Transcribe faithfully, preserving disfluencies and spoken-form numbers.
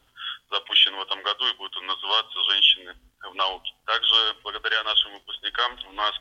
запущен в этом году, и будет он называться «Женщины в науке». Также благодаря нашим выпускникам у нас